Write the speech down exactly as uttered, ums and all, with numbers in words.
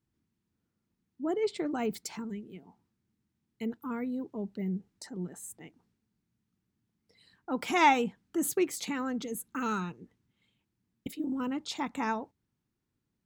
What is your life telling you? And are you open to listening? Okay, this week's challenge is on. If you want to check out